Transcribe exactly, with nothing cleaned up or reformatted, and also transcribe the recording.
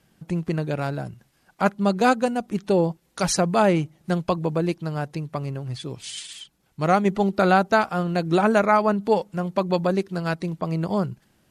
ating pinag-aralan. At magaganap ito kasabay ng pagbabalik ng ating Panginoong Hesus. Marami pong talata ang naglalarawan po ng pagbabalik ng ating Panginoon.